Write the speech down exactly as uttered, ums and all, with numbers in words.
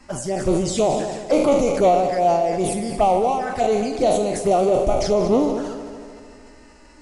Troisième position. Et côté corps, il est suivi par War Academy qui a son extérieur, pas de changement.